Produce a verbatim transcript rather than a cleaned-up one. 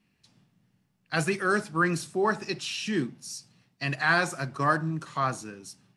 As the earth brings forth its shoots, and as a garden causes